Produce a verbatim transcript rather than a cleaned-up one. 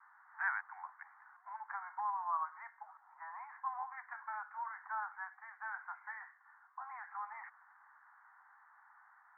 девет умрли. Онка ми болела на грипу, gdje nismo mogli temperaturu i kaže trideset devet sa šest, pa nije to ništa.